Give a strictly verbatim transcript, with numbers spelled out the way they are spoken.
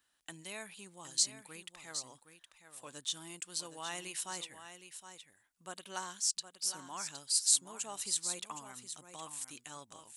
And there he was in great peril, for the giant was a wily fighter. But at last Sir Marhaus smote off his right arm above the elbow,